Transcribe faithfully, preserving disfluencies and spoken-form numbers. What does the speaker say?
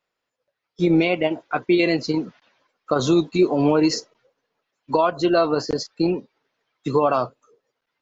He made an appearance in Kazuki Omori's "Godzilla versus King Ghidorah".